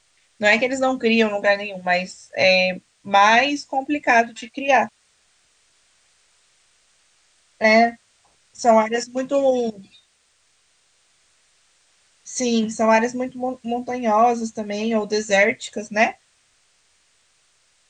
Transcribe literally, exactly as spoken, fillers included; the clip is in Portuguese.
Não é que eles não criam em lugar nenhum, mas é mais complicado de criar. É, são áreas muito sim, são áreas muito mon montanhosas também, ou desérticas, né.